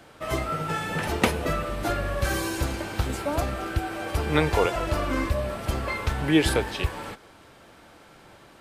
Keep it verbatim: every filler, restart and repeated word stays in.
何これ？ビールサッチ。